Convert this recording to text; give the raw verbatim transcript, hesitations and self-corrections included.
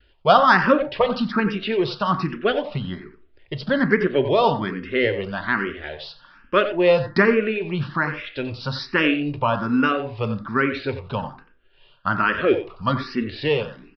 Well, I hope twenty twenty-two has started well for you. It's been a bit of a whirlwind here in the Harry house, but we're daily refreshed and sustained by the love and grace of God, and I hope most sincerely